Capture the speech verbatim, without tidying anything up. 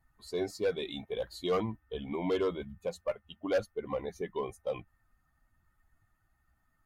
ausencia de interacción, el número de dichas partículas permanece constante.